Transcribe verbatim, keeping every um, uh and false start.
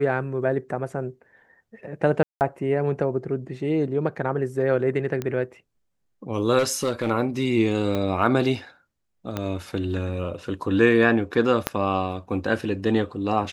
يا عم بقالي بتاع مثلا تلات أربع أيام وأنت ما بتردش. إيه اليومك كان عامل إزاي ولا إيه دنيتك دلوقتي؟ والله لسه كان عندي آه، عملي آه، في ال- في الكلية يعني وكده، فكنت قافل الدنيا كلها